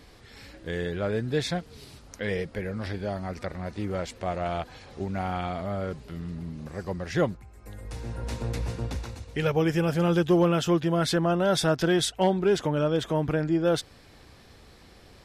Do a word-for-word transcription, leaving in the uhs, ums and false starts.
eh, la de Endesa, eh, pero no se dan alternativas para una eh, reconversión. Y la Policía Nacional detuvo en las últimas semanas a tres hombres con edades comprendidas